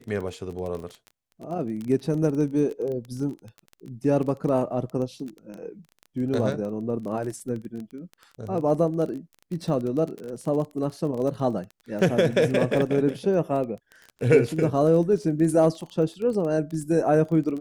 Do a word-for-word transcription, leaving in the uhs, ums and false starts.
çekmeye başladı bu aralar. Abi geçenlerde bir e, bizim Diyarbakır ar- arkadaşın e, düğünü Hı vardı, hı. yani onların ailesinden birinin düğünü. Hı hı. Abi adamlar bir çalıyorlar, e, sabahtan akşama kadar halay. Ya tabii bizim Ankara'da öyle bir şey yok abi. E, Evet. Şimdi halay olduğu için biz de az çok şaşırıyoruz ama eğer biz de ayak uydurmaya